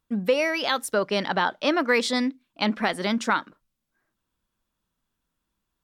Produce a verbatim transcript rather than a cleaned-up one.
very outspoken about immigration and President Trump.